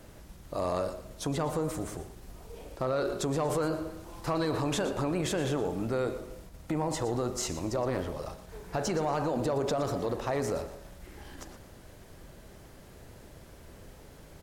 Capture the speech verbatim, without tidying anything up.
呃，钟孝芬夫妇，他的钟孝芬，他那个彭胜彭立胜是我们的乒乓球的启蒙教练说的，还记得吗？他跟我们教会粘了很多的拍子。